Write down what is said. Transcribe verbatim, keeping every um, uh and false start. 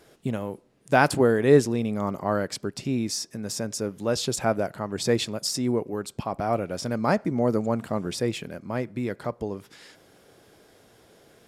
you know, that's where it is leaning on our expertise in the sense of let's just have that conversation. Let's see what words pop out at us. And it might be more than one conversation. It might be a couple of